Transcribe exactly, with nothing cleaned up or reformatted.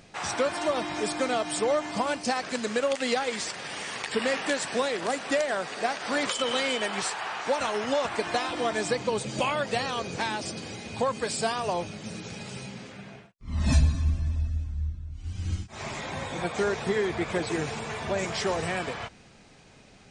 Stützle is going to absorb contact in the middle of the ice to make this play. Right there, that creates the lane, and you, what a look at that one as it goes far down past Korpisalo. In the third period because you're playing shorthanded.